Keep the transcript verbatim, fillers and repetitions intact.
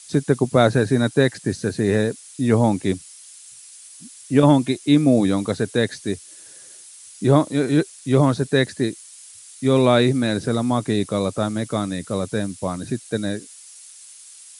sitten kun pääsee siinä tekstissä siihen johonkin, johonkin imuun, jonka se teksti, johon, johon se teksti jollain ihmeellisellä magiikalla tai mekaniikalla tempaa, niin sitten ne